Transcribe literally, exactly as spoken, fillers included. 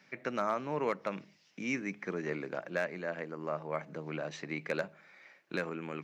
ഇട്ട് നാനൂറ് വട്ടം ഈ ദിക്ർ ചൊല്ലുക. ലാ ഇലാഹ ഇല്ലല്ലാഹു വഹ്ദഹു ലാ ശരീക ലഹു ലഹുൽ മുൽക്ക്